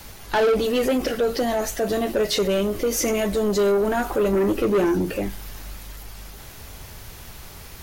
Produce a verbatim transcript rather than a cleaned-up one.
Alle divise introdotte nella stagione precedente se ne aggiunge una con le maniche bianche.